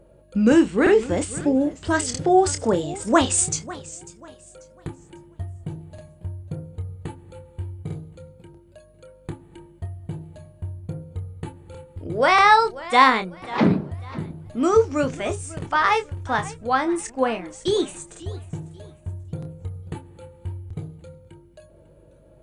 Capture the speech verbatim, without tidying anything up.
Move Rufus four plus four squares west. Well done. Move Rufus five plus one squares east.